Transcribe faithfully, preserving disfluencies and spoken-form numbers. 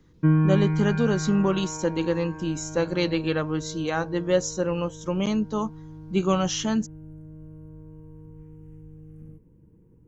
La letteratura simbolista e decadentista crede che la poesia debba essere uno strumento di conoscenza